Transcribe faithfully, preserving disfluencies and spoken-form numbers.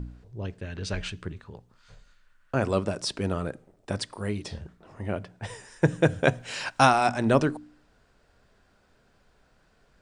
like that is actually pretty cool. I love that spin on it. That's great. Yeah. Oh my God. uh, another